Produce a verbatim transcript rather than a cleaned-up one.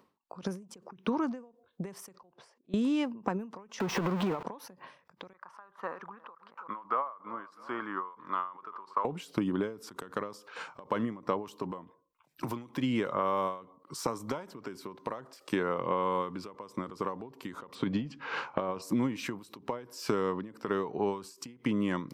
развития культуры DevOps, DevSecOps и, помимо прочего, еще другие вопросы, которые касаются регуляторки. Ну да, одной из целей вот этого сообщества является как раз, помимо того, чтобы внутри создать вот эти вот практики безопасной разработки, их обсудить, ну, еще выступать в некоторой степени